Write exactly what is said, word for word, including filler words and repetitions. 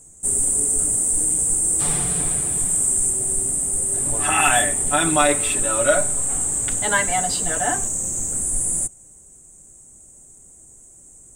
Hi, I'm Mike Shinoda. And I'm Anna Shinoda.